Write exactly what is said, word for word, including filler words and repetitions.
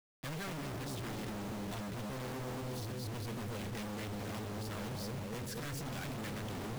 And during the history, um, people specifically have been making on themselves. It's kind of something I can never do.